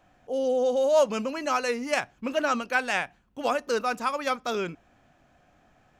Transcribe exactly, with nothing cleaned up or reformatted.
โอ้เหมือนมึงไม่นอนเลยเฮียมึงก็นอนเหมือนกันแหละกูบอกให้ตื่นตอนเช้าก็ไม่ยอมตื่น